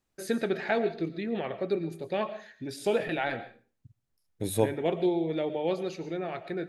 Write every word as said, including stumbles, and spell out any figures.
بس انت بتحاول ترضيهم على قدر المستطاع للصالح العام. لان بالظبط. برضو لو بوظنا شغلنا وعكنا